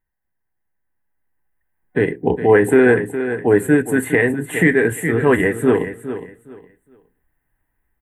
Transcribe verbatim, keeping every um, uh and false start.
对，我我也是，我也是之前去的时候也是，